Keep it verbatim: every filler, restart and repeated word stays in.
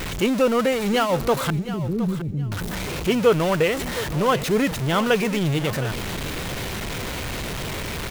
ᱤᱧ ᱫᱚ ᱱᱚᱰᱮ ᱤᱧᱟᱹᱜ ᱚᱠᱛᱚ ᱠᱷᱟᱱ ᱤᱧ ᱫᱚ ᱱᱚᱰᱮ ᱱᱚᱣᱟ ᱪᱩᱨᱤᱛ ᱧᱟᱢ ᱞᱟᱹᱜᱤᱫ ᱤᱧ ᱦᱮᱡ ᱟᱠᱟᱱᱟ ᱾